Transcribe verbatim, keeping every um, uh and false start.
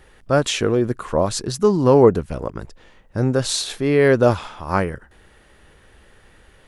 But surely the cross is the lower development, and the sphere the higher.